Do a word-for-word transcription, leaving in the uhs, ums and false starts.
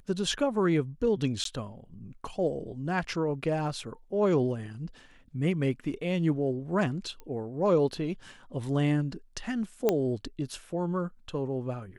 The discovery of building stone, coal, natural gas, or oil land may make the annual rent or royalty of land tenfold its former total value.